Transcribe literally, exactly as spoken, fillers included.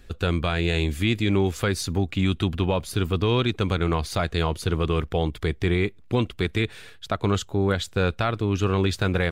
Também em vídeo no Facebook e YouTube do Observador e também no nosso site em observador ponto pt. Está connosco esta tarde o jornalista André